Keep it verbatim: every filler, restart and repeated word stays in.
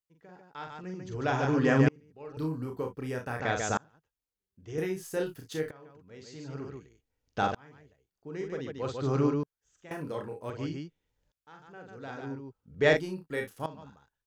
आफ्नै झोलाहरू ल्याउने बढ्दो लोकप्रियताका साथ धेरै सेल्फ चेकआउट मेसिनहरूले तपाईलाई कुनै पनि वस्तुहरू स्क्यान गर्नु अघि आफ्ना झोलाहरू ब्यागिङ प्लेटफर्ममा